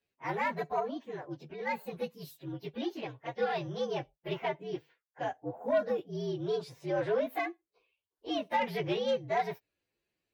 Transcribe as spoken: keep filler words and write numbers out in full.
Она дополнительно утеплена синтетическим утеплителем, который менее прихотлив к уходу и меньше слеживается, и также греет даже